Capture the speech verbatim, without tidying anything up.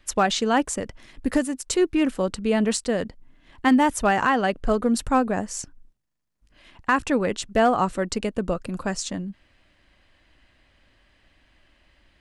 That's why she likes it, because it's too beautiful to be understood. And that's why I like Pilgrim's Progress." After which, Belle offered to get the book in question.